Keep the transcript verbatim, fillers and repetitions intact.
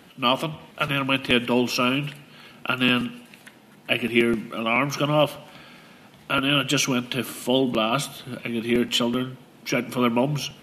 nothing, and then it went to a dull sound, and then I could hear alarms going off, and then it just went to full blast. I could hear children shouting for their mums.